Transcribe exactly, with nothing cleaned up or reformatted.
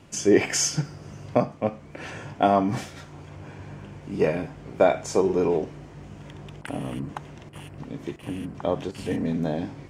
Six. um, yeah, that's a little, um, if you can, I'll just zoom in there.